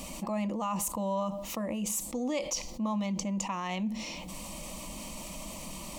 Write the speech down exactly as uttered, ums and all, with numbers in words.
going to law school for a split moment in time.